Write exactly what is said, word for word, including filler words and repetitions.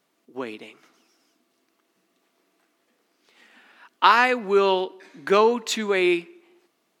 waiting. I will go to a